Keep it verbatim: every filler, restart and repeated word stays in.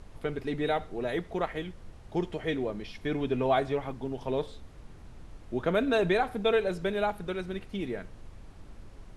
فاهم، بتلاقيه بيلعب ولاعيب كوره حلو، كورته حلوه، مش فيرود اللي هو عايز يروح على الجون وخلاص. وكمان بيلعب في الدوري الاسباني، لعب في الدوري الاسباني كتير يعني.